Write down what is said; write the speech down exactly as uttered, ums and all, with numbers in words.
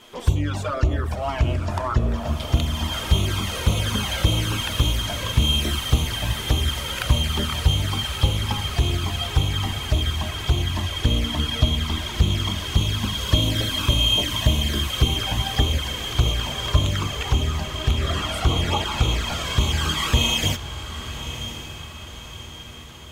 You'll see us out here flying in the front.